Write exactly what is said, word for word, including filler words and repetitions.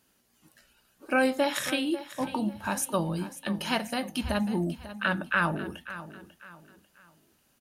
Roeddech chi o gwmpas ddoe yn cerdded gyda nhw am awr.